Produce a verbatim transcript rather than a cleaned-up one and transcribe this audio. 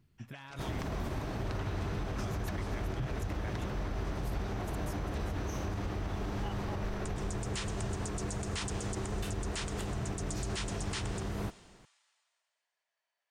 entrarle. Cosas espectaculares que también